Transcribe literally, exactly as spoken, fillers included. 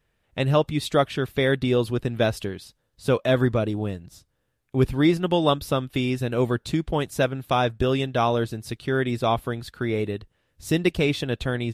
and help you structure fair deals with investors so everybody wins. With reasonable lump sum fees and over two point seven five billion dollars in securities offerings created, syndication attorneys